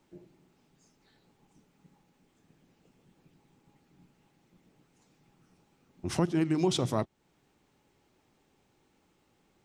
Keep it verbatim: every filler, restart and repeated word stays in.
Unfortunately, most of our